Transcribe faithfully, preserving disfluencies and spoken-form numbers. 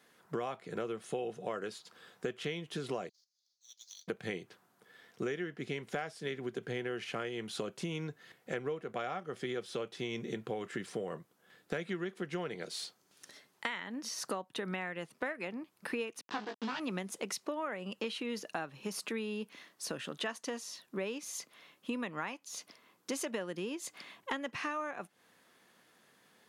Braque and other Fauve artists that changed his life to paint. Later he became fascinated with the painter Chaim Soutine and wrote a biography of Soutine in poetry form. Thank you, Rick, for joining us. And sculptor Meredith Bergen creates public monuments exploring issues of history, social justice, race, human rights, disabilities, and the power of